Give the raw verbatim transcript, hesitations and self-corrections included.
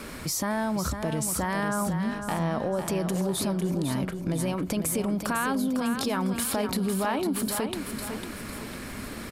a reparação uh, ou até a devolução do dinheiro. Mas é, tem que ser um caso em que há um defeito do bem, um defeito